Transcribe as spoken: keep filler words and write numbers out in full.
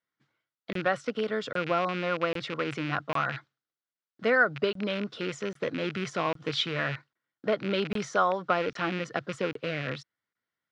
Investigators are well on their way to raising that bar. There are big-name cases that may be solved this year, that may be solved by the time this episode airs.